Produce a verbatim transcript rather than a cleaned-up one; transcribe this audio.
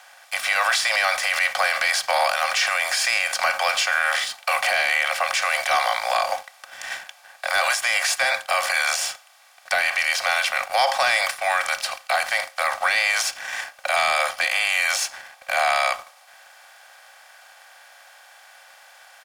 If you ever see me on T V playing baseball and I'm chewing seeds, my blood sugar's okay, and if I'm chewing gum, I'm low. And that was the extent of his diabetes management while playing for the, I think, the Rays, uh, the A's, uh,